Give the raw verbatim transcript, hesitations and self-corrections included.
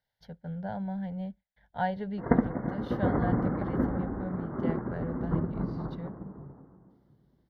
çapında ama hani ayrı bir grupta şu an artık üretim yapamayacaklar. O da hani üzücü.